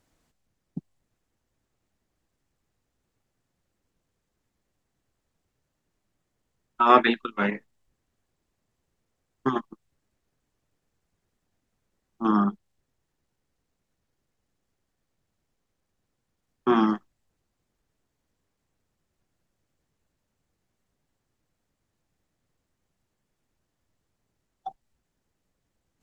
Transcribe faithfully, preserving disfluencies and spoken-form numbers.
हाँ बिल्कुल भाई। हम्म। हम्म। हम्म।